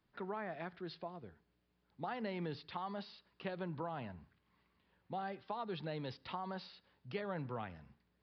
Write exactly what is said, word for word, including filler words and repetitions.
Zechariah after his father. My name is Thomas Kevin Bryan. My father's name is Thomas Garen Bryan.